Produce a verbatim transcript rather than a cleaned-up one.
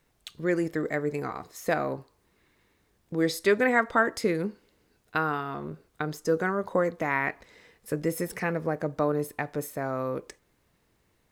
really threw everything off. So we're still going to have part two. Um, I'm still going to record that. So this is kind of like a bonus episode.